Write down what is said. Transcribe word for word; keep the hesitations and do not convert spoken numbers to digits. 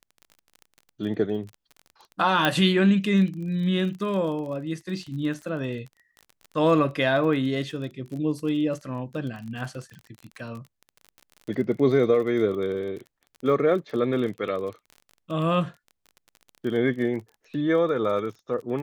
LinkedIn. Ah, sí, yo en LinkedIn miento a diestra y siniestra de todo lo que hago y hecho, de que pongo soy astronauta en la NASA certificado. El que te puse de Darth Vader de lo real, chalán del emperador. Ajá. Y le dije, C E O de la de Star, una